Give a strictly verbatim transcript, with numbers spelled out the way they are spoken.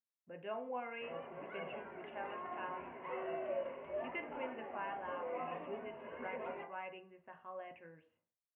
But don't worry, you can choose whichever style you prefer. You can print the file out and use it to practice writing the Saha letters.